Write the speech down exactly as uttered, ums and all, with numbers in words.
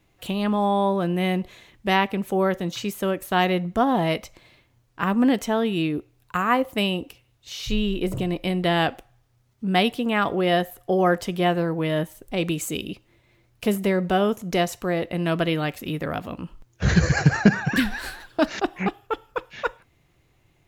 camel and then back and forth. And she's so excited. But I'm going to tell you, I think she is going to end up making out with or together with A B C because they're both desperate and nobody likes either of them.